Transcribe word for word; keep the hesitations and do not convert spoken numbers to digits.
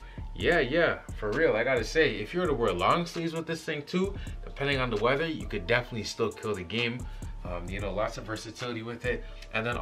Yeah, yeah, for real, I gotta say, if you were to wear long sleeves with this thing too, depending on the weather, you could definitely still kill the game. Um, you know, lots of versatility with it. And then